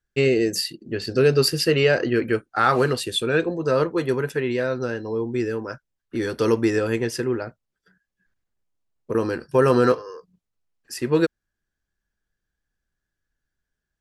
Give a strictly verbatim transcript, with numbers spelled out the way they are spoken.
Eh, sí, yo siento que entonces sería, yo, yo, ah, bueno, si es solo en el computador, pues yo preferiría la de no ver un video más y veo todos los videos en el celular, por lo menos, por lo menos, sí, porque